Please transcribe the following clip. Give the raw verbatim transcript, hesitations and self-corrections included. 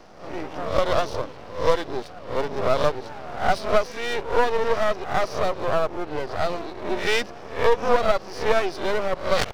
very awesome, very good, very good. I love it. As you can see, all the who has access to our privilege, and indeed, everyone that is here is very happy.